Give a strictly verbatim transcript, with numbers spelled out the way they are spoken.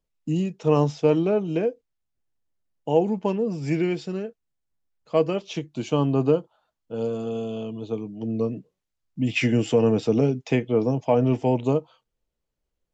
iyi transferlerle Avrupa'nın zirvesine kadar çıktı. Şu anda da eee, mesela bundan bir iki gün sonra mesela tekrardan Final Four'da